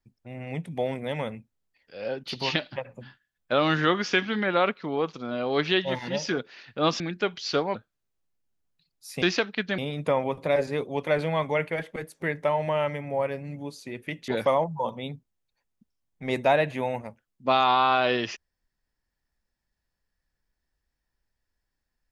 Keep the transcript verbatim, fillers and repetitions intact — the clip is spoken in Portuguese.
muito bons, né, mano? É, Tipo, tinha- era um jogo sempre melhor que o outro, né? Hoje é aham, difícil, eu não sei muita opção. Não sim. sei se é porque tem. Então, vou trazer, vou trazer um agora que eu acho que vai despertar uma memória em você. Efetivo. Vou falar o nome, hein? Medalha de honra. Mas